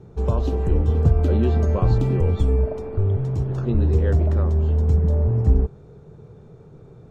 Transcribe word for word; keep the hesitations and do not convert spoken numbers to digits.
Fossil fuels, by using fossil fuels, the cleaner the air becomes.